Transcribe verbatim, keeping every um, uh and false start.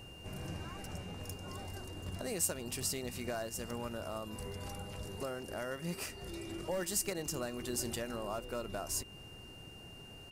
I think it's something interesting if you guys ever want to um, learn Arabic or just get into languages in general. I've got about six